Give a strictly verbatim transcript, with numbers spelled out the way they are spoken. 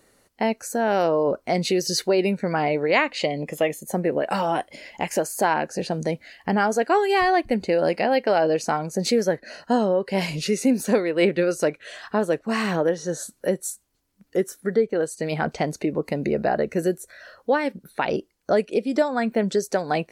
X O. And she was just waiting for my reaction. Because like I said, some people are like, oh, X O sucks or something. And I was like, oh yeah, I like them too. Like I like a lot of their songs. And she was like, oh, okay. She seemed so relieved. It was like, I was like, wow, there's just, it's, it's ridiculous to me how tense people can be about it. Because it's, why fight? Like if you don't like them, just don't like